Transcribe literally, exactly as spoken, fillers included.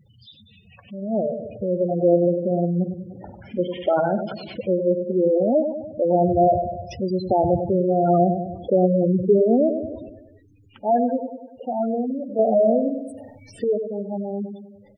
Alright, so we're going to go within the spot over here, the one that we just obviously now going into. I'm just counting the eggs, see if we're going to